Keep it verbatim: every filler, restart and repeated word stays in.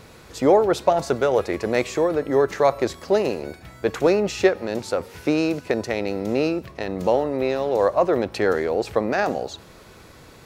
It's your responsibility to make sure that your truck is cleaned between shipments of feed containing meat and bone meal or other materials from mammals.